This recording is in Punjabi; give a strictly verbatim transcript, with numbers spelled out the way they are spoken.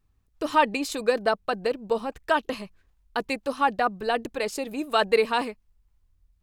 ਤੁਹਾਡੀ ਸ਼ੂਗਰ ਦਾ ਪੱਧਰ ਬਹੁਤ ਘੱਟ ਹੈ ਅਤੇ ਤੁਹਾਡਾ ਬਲੱਡ ਪ੍ਰੈਸ਼ਰ ਵੀ ਵੱਧ ਰਿਹਾ ਹੈ।